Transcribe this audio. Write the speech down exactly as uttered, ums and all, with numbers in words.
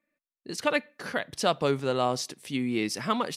it's kind of crept up over the last few years. How much